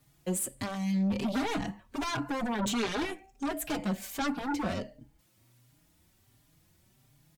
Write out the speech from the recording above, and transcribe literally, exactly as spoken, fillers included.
And yeah, without further ado, let's get the fuck into it.